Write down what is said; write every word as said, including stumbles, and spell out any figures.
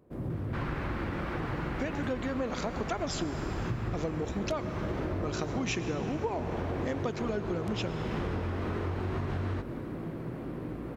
ב' וגרגר מלאכה אותם אסור, אבל מוח מותר. אבל חברוי שגרו בו, הם פתרו לה על כולם משם.